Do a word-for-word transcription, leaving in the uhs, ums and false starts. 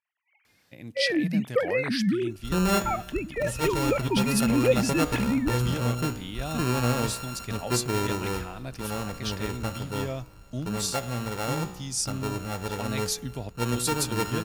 Eine entscheidende Rolle spielen wird. Die Entwicklung der Wirtschaftsrolle ist, wir Europäer müssen uns genauso wie die Amerikaner die Frage stellen, wie wir uns in diesem Konnex überhaupt positionieren.